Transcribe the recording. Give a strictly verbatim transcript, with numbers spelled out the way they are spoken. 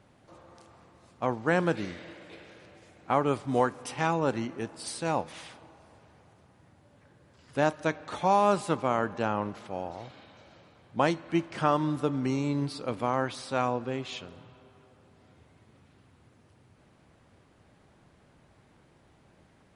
a remedy out of mortality itself, that the cause of our downfall might become the means of our salvation.